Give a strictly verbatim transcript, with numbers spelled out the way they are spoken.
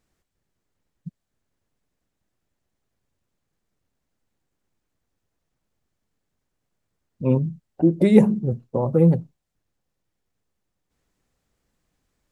Ừ. Cú kỹ à? Được, có thế nhỉ.